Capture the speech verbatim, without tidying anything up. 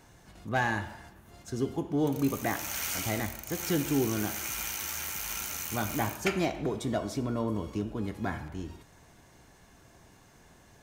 và sử dụng cốt buông bi bậc đạn. Bạn thấy này, rất trơn tru luôn ạ. Và đạp rất nhẹ. Bộ chuyển động Shimano nổi tiếng của Nhật Bản thì